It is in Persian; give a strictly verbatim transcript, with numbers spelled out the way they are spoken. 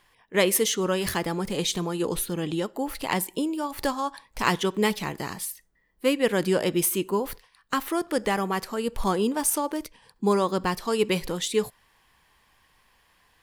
رئیس شورای خدمات اجتماعی استرالیا گفت که از این یافته‌ها تعجب نکرده است. وی به رادیو ای بی سی گفت افراد با درآمدهای پایین و ثابت مراقبت‌های بهداشتی